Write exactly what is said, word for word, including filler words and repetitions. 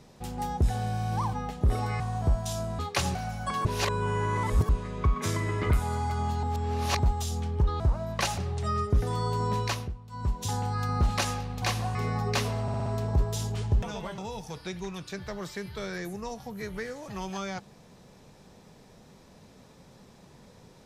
Tengo un ochenta por ciento de un ojo que veo, no me voy a...